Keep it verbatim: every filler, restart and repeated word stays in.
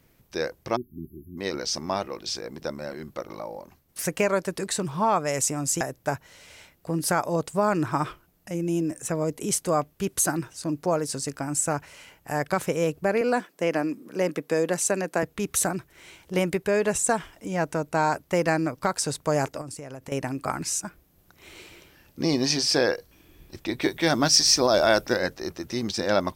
pragmaattisessa mielessä mahdolliseen, mitä meidän ympärillä on. Sä kerroit, että yksi sun haaveesi on siitä, että kun sä oot vanha, niin sä voit istua Pipsan sun puolisosi kanssa Café Ekbergillä, teidän lempipöydässänne tai Pipsan lempipöydässä, ja tota, teidän kaksospojat on siellä teidän kanssa. Niin, siis se, ky- kyllähän mä siis sillä lailla ajattelen, että, että, että ihmisen elämä